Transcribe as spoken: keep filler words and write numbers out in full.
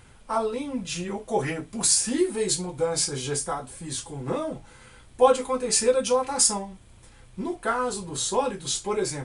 além de ocorrer possíveis mudanças de estado físico ou não, pode acontecer a dilatação. No caso dos sólidos, por exemplo,